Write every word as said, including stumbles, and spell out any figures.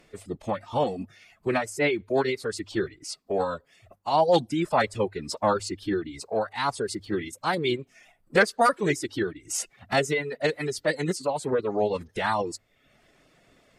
the point home when I say Bored Apes are securities, or all DeFi tokens are securities, or apps are securities. I mean, they're sparkly securities, as in, and, and this is also where the role of DAOs